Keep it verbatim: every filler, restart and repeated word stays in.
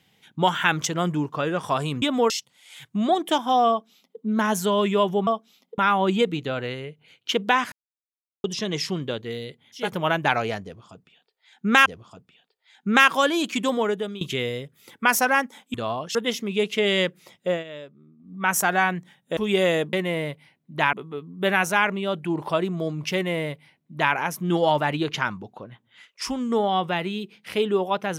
ما همچنان دورکاری را خواهیم. یه مشت منتها مزایا و معایبی داره که بخت خودش نشون داده احتمالاً در آینده بخواد بیاد. م... بخواد بیاد. مقاله یکی دو مورد میگه، مثلا داشت خودش میگه که مثلا توی بین در به نظر میاد دورکاری ممکنه در اصل نوآوری رو کم بکنه، چون نوآوری خیلی اوقات از